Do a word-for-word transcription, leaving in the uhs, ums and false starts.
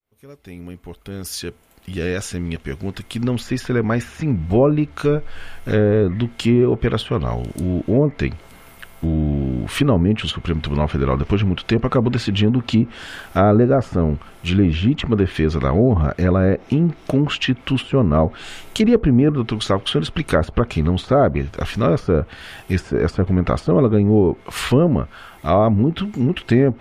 Porque ela tem uma importância, e essa é a minha pergunta, que não sei se ela é mais simbólica é, do que operacional. O, ontem, o, finalmente o Supremo Tribunal Federal, depois de muito tempo, acabou decidindo que a alegação de legítima defesa da honra, ela é inconstitucional. Queria primeiro, doutor Gustavo, que o senhor explicasse, para quem não sabe, afinal essa, essa, essa argumentação ela ganhou fama há muito, muito tempo.